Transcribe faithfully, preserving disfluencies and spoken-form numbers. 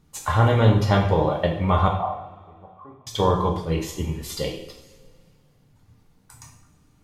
Hanuman Temple at Mahabali is a historical place in the state.